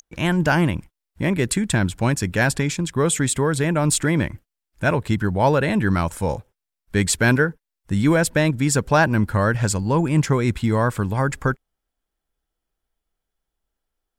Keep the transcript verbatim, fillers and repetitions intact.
and dining. And get two times points at gas stations, grocery stores, and on streaming. That'll keep your wallet and your mouth full. Big spender? The U S Bank Visa Platinum Card has a low intro A P R for large purchases.